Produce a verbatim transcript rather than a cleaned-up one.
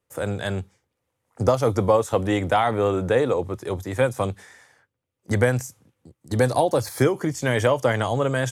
En, en dat is ook de boodschap die ik daar wilde delen op het, op het event. Van, je, bent, je bent altijd veel kritischer naar jezelf dan je naar andere mensen